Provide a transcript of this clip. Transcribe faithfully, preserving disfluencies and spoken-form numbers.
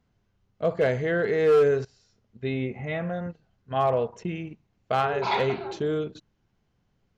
Okay, here is the Hammond Model T five eighty-two.